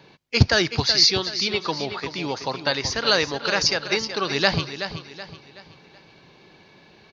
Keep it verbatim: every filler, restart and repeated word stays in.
Esta disposición tiene como objetivo fortalecer la democracia dentro de las